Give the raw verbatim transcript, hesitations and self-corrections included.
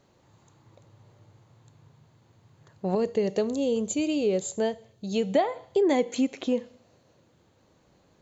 вот это мне интересно еда и напитки